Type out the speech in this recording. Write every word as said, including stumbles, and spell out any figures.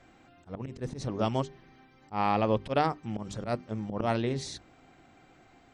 A la una y trece saludamos a la doctora Montserrat Morales,